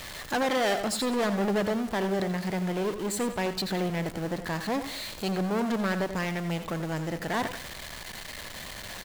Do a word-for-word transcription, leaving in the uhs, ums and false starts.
அவர் Australia முழுவதும் பல்வேறு நகரங்களில் இசை பயிற்சிகளை நடத்துவதற்காக இங்கு மூன்று மாத பயணம் மேற்கொண்டு வந்திருக்கிறார்.